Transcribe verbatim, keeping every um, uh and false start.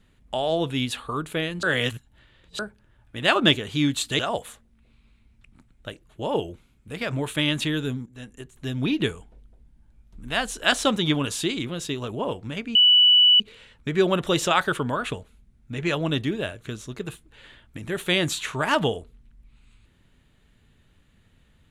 all of these herd fans. I mean, that would make a huge statement. Like, whoa, they got more fans here than than, than we do. That's that's something you want to see. You want to see, like, whoa, maybe maybe I want to play soccer for Marshall. Maybe I want to do that because look at the, I mean, their fans travel.